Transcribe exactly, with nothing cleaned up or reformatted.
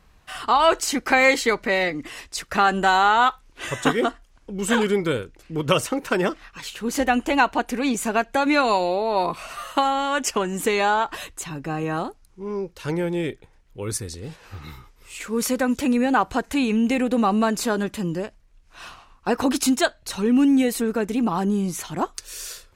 아, 축하해, 쇼팽. 축하한다. 갑자기? 무슨 일인데? 뭐 나 상 타냐? 아, 효세당탱 아파트로 이사 갔다며. 아, 전세야? 자가야? 음, 당연히 월세지. 효세당탱이면 아파트 임대료도 만만치 않을 텐데. 아, 거기 진짜 젊은 예술가들이 많이 살아?